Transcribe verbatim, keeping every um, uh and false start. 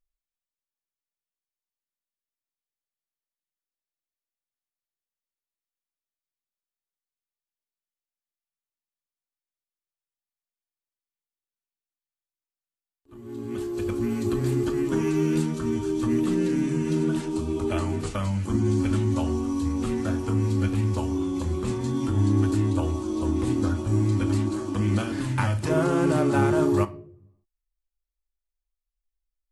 I've done a lot of wrong.